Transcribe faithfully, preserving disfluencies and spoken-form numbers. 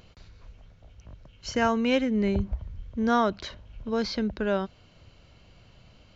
вся умеренный ноут восемь про